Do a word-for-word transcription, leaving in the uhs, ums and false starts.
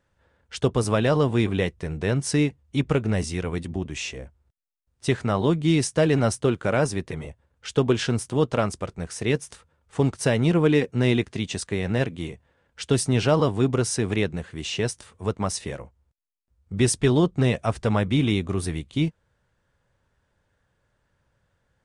что позволяло выявлять тенденции и прогнозировать будущее. Технологии стали настолько развитыми, что большинство транспортных средств функционировали на электрической энергии, что снижало выбросы вредных веществ в атмосферу. Беспилотные автомобили и грузовики